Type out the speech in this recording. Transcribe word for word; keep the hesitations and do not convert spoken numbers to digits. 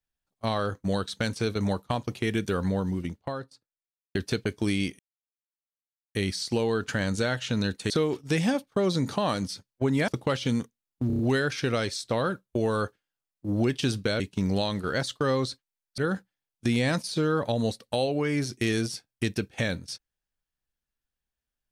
are more expensive and more complicated. There are more moving parts. They're typically a slower transaction. They're ta- so they have pros and cons. When you ask the question, where should I start, or which is better, taking longer escrows, the answer almost always is it depends.